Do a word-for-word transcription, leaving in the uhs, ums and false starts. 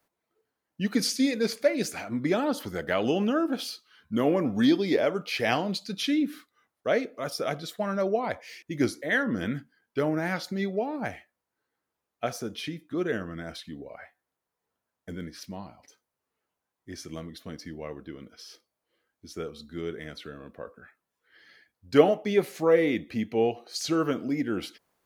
You could see it in his face. I'm going to be honest with you. I got a little nervous. No one really ever challenged the chief, right? I said, I just want to know why. He goes, airmen don't ask me why. I said, Chief, good airmen ask you why. And then he smiled. He said, let me explain to you why we're doing this. He said, that was a good answer, Airman Parker. Don't be afraid, people, servant leaders.